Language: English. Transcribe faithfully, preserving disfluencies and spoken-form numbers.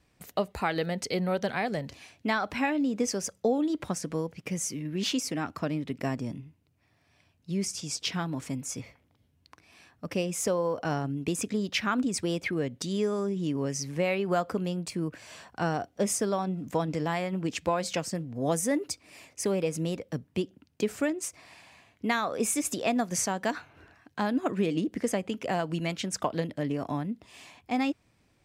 of Parliament in Northern Ireland. Now, apparently this was only possible because Rishi Sunak, according to The Guardian, used his charm offensive. Okay, so um, basically he charmed his way through a deal. He was very welcoming to uh, Ursula von der Leyen, which Boris Johnson wasn't. So it has made a big difference. Now, is this the end of the saga? Uh, not really, because I think uh, we mentioned Scotland earlier on. And I